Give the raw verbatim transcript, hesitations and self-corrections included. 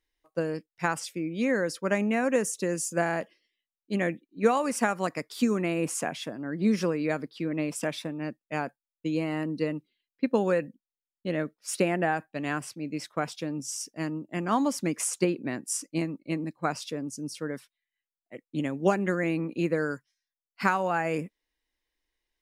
the past few years, what I noticed is that, you know, you always have like a Q and A session, or usually you have a Q and A session at, at the end, and people would, you know, stand up and ask me these questions and, and almost make statements in, in the questions and sort of, you know, wondering either how I